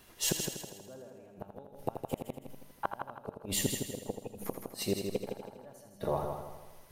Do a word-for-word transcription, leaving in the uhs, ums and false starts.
Udalerrian dago parkearen Arabako Izutzeko Informazio eta Galera Zentroa.